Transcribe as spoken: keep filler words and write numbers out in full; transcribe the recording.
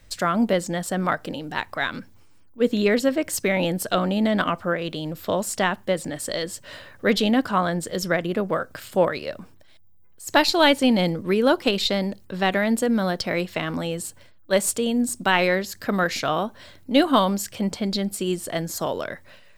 strong business and marketing background. With years of experience owning and operating full-staff businesses, Regina Collins is ready to work for you. Specializing in relocation, veterans and military families, listings, buyers, commercial, new homes, contingencies, and solar,